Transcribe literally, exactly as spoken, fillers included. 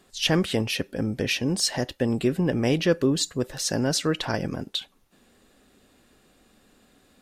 Championship ambitions had been given a major boost with Senna's retirement.